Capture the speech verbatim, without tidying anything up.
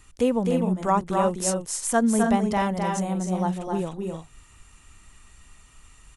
Stableman who brought the oats suddenly bent down and examined the left wheel.